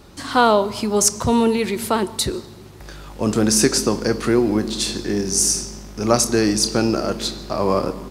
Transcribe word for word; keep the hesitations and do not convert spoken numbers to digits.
how he was commonly referred to. On twenty-sixth of April, which is the last day he spent at our